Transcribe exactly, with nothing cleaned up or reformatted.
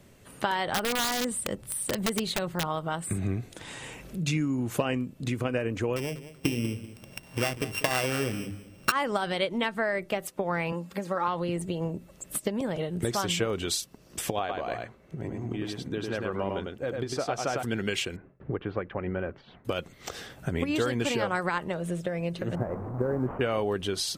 But otherwise, it's a busy show for all of us. Mm-hmm. Do you find do you find that enjoyable, being rapid fire? And I love it. It never gets boring because we're always being stimulated. It's Makes fun. The show just fly, fly by. by. I mean, we just, there's, there's never a moment, moment. Aside, aside from intermission, which is like twenty minutes. But, I mean, we're during the show... We're usually putting on our rat noses during intermission. Right. During the show, we're just